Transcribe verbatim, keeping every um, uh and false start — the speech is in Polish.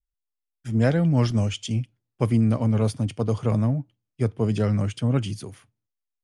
W miarę możności powinno ono rosnąć pod ochroną i odpowiedzialnością rodziców.